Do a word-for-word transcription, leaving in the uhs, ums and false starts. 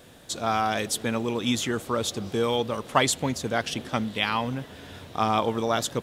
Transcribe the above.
Uh, it's been a little easier for us to build. Our price points have actually come down uh, over the last couple